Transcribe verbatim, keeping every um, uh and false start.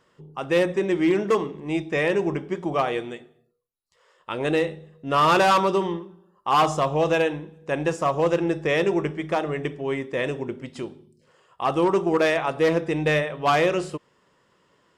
അദ്ദേഹത്തിന് വീണ്ടും നീ തേന് കുടിപ്പിക്കുക എന്ന്. അങ്ങനെ നാലാമതും ആ സഹോദരൻ തൻ്റെ സഹോദരന് തേന് കുടിപ്പിക്കാൻ വേണ്ടി പോയി തേന് കുടിപ്പിച്ചു. അതോടുകൂടെ അദ്ദേഹത്തിൻ്റെ വയറ്